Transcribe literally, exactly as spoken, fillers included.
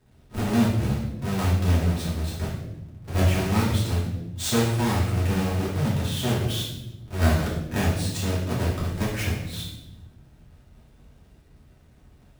So far from doing the other service, and adds to other confections.